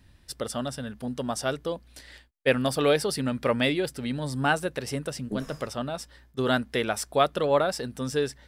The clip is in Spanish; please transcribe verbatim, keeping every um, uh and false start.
personas en el punto más alto. Pero no solo eso, sino en promedio estuvimos más de trescientas cincuenta personas durante las cuatro horas. Entonces